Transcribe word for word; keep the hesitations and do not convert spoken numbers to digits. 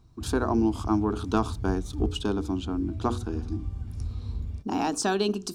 Er moet verder allemaal nog aan worden gedacht bij het opstellen van zo'n klachtregeling? Nou ja, het zou denk ik te